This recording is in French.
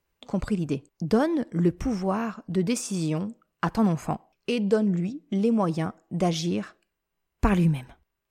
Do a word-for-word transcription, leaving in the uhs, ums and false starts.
compris l'idée. Donne le pouvoir de décision à ton enfant et donne-lui les moyens d'agir par lui-même.